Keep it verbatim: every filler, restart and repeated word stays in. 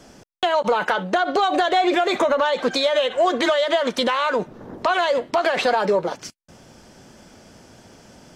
Oblaka, da Bog da ne vidio nikoga, majku ti jebe, udbilo je veliki danu. Pogledaj, pogledaj što radi oblaci.